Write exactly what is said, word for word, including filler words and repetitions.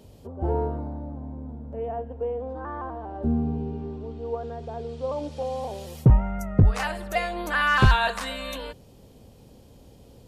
Voy a